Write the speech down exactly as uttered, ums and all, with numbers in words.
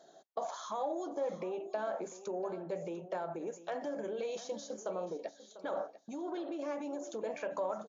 of how the data is stored in the database and the relationships among data. Now, you will be having a student record